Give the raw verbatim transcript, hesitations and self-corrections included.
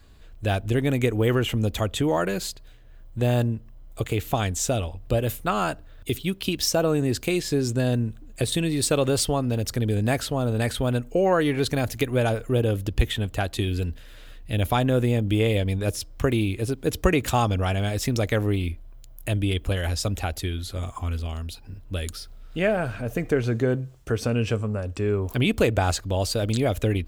that they're going to get waivers from the tattoo artist, then okay, fine, settle. But if not, if you keep settling these cases, then as soon as you settle this one, then it's going to be the next one and the next one, and or you're just going to have to get rid of, rid of depiction of tattoos. And and if I know the N B A, I mean that's pretty it's it's pretty common, right? I mean, it seems like every N B A player has some tattoos uh, on his arms and legs. Yeah, I think there's a good percentage of them that do. I mean, you play basketball, so I mean, you have thirty